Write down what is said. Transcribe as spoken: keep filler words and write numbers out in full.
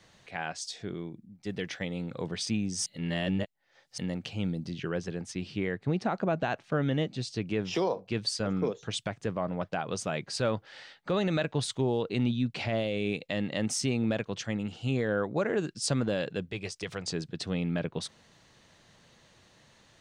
cast who did their training overseas and then and then came and did your residency here. Can we talk about that for a minute, just to give sure, give some perspective on what that was like? So going to medical school in the U K and, and seeing medical training here, what are some of the, the biggest differences between medical school?